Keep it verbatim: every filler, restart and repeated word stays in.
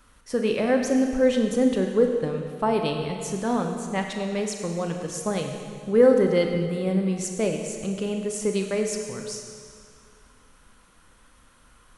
So the Arabs and the Persians entered with them, fighting, and Sidon, snatching a mace from one of the slain, wielded it in the enemy's face and gained the city racecourse.